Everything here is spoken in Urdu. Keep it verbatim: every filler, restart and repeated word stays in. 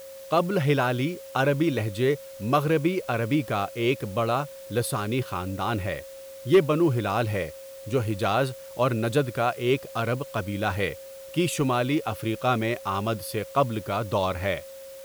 قبل ہلالی عربی لہجے مغربی عربی کا ایک بڑا لسانی خاندان ہے یہ بنو ہلال ہے جو حجاز اور نجد کا ایک عرب قبیلہ ہے کی شمالی افریقہ میں آمد سے قبل کا دور ہے.